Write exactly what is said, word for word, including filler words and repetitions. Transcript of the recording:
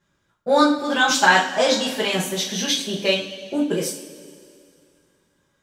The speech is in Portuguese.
onde poderão estar as diferenças que justifiquem o preço